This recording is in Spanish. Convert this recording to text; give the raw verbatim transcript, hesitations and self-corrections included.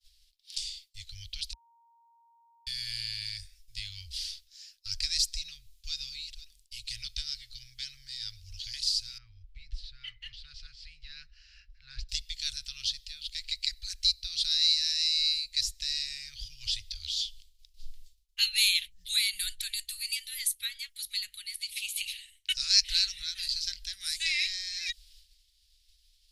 Y como tú estás... Eh, digo, ¿a qué destino puedo ir? Y que no tenga que comerme hamburguesa o pizza, cosas así ya, las típicas de todos los sitios. ¿Qué, qué, qué platitos hay ahí que estén jugositos? A ver, bueno, Antonio, tú viniendo de España, pues me la pones difícil. Ah, claro, claro, ese es el tema. Hay sí. que...